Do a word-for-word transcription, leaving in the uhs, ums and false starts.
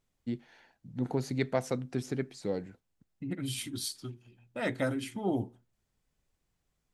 não conseguia passar do terceiro episódio. Justo. É, cara, tipo.